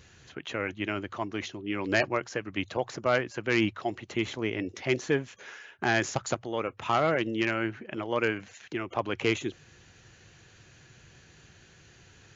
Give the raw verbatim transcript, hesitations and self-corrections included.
which are, you know, the convolutional neural networks everybody talks about. It's a very computationally intensive, uh, sucks up a lot of power, and, you know, and a lot of, you know, publications